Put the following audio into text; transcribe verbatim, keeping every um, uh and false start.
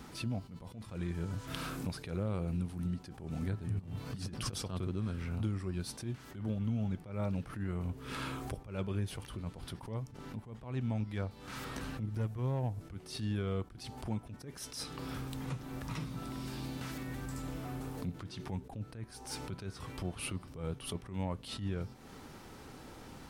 Effectivement, mais par contre, allez, euh, dans ce cas-là, euh, ne vous limitez pas au manga d'ailleurs. Lisez toutes sortes de joyeuseté. Mais bon, nous, on n'est pas là non plus euh, pour palabrer sur tout n'importe quoi. Donc, on va parler manga. Donc, d'abord, petit, euh, petit point contexte. Donc, petit point contexte, peut-être pour ceux, bah, tout simplement, à qui. Euh,